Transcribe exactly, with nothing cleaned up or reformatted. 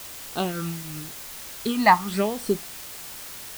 Euh, et l'argent, c'est